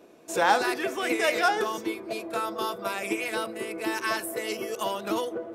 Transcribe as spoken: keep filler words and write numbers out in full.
Savages like that, guys? Don't make me come off my heel, nigga. I say you all know.